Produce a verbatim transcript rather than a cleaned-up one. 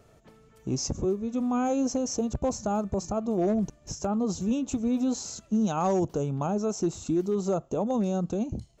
Esse foi o vídeo mais recente postado, postado ontem. Está nos vinte vídeos em alta e mais assistidos até o momento, hein?